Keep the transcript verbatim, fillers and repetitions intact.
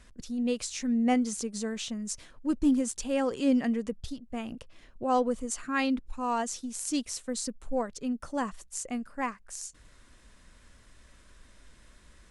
but he makes tremendous exertions, whipping his tail in under the peat bank, while with his hind paws he seeks for support in clefts and cracks.